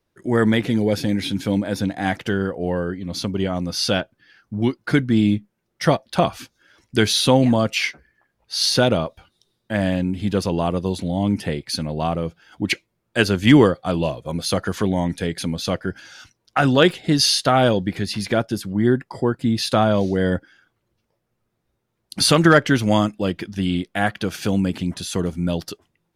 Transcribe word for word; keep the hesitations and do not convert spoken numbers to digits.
where making a Wes Anderson film as an actor or, you know, somebody on the set w- could be tr- tough. There's so yeah. much setup, and he does a lot of those long takes and a lot of, which as a viewer, I love. I'm a sucker for long takes. I'm a sucker. I like his style because he's got this weird, quirky style where some directors want like the act of filmmaking to sort of melt